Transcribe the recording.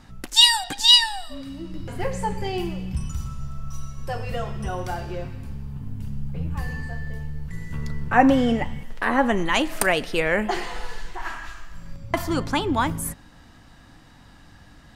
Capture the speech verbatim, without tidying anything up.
Is there something that we don't know about you? Are you hiding something? I mean, I have a knife right here. I flew a plane once.